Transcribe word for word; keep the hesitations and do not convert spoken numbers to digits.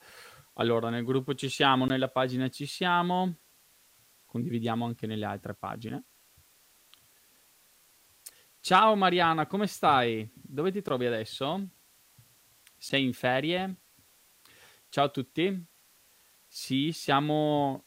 Allora, nel gruppo ci siamo, nella pagina ci siamo, condividiamo anche nelle altre pagine. Ciao Mariana, come stai? Dove ti trovi adesso? Sei in ferie? Ciao a tutti. Sì, siamo